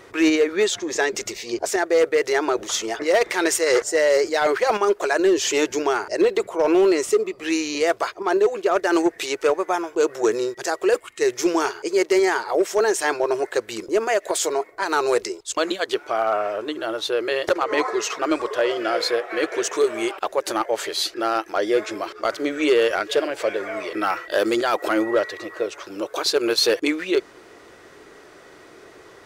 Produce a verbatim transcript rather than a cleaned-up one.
Pre we school scientific fee. Asan be be de ama busua. Ye kan se se ya hwe man kola na nsua adwuma. Ene de krono ne nsem bibiri eba. Ma na wugya oda no pie pe obeba no abu ani. Patakola kuta adwuma enye den a awofo na nsan mo no ho ka biem. Ye ma ekoso no ana no eden. So ani ajepa ni na se me tema me ko school na me botai na se me ko school awie akotena office na ma ye adwuma. But me wie anche na me father wie na me nya akwan wura technical school no kwasem ne se me wie